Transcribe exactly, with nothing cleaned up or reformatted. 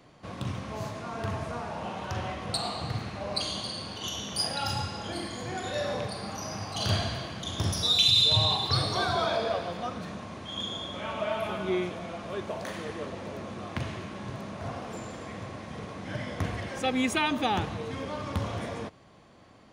十二三分。